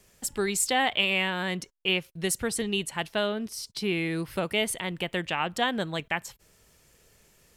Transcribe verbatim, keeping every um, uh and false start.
barista, and if this person needs headphones to focus and get their job done, then like that's